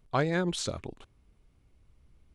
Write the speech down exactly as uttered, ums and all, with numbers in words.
I am settled.